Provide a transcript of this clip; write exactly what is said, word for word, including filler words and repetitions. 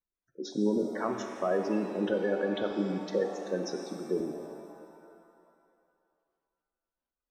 ist nur mit Kampfpreisen unter der Rentabilitätsgrenze zu gewinnen.